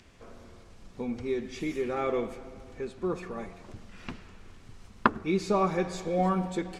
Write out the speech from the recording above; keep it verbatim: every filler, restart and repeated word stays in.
whom he had cheated out of his birthright. Esau had sworn to